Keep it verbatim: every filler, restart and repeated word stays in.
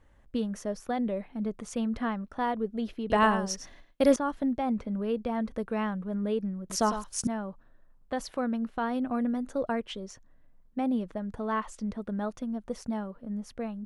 Being so slender and at the same time clad with leafy boughs, boughs, it is often bent and weighed down to the ground when laden with soft, soft snow, thus forming fine ornamental arches, many of them to last until the melting of the snow in the spring.